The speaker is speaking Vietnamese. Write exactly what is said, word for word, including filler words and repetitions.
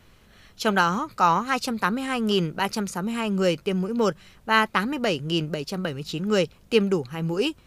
Trong đó có hai trăm tám mươi hai nghìn ba trăm sáu mươi hai người tiêm mũi một và tám mươi bảy nghìn bảy trăm bảy mươi chín người tiêm đủ hai mũi.